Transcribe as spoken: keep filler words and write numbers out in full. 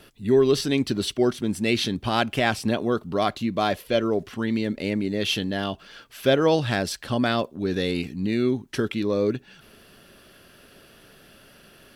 You're listening to the Sportsman's Nation Podcast Network, brought to you by Federal Premium Ammunition. Now, Federal has come out with a new turkey load.